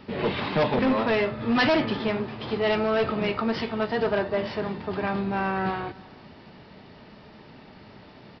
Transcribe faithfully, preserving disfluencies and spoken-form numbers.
Dunque, magari ti, ti chiederemo noi come, come secondo te dovrebbe essere un programma